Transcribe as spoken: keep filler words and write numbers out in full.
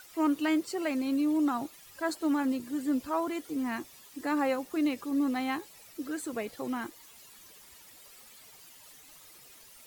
Frontline सोलायनायनि उनाव कास्टमारनि गोजोनथाव रेटिंआ गाहायाव फैनायखौ नुनाया गोसो बायथावना।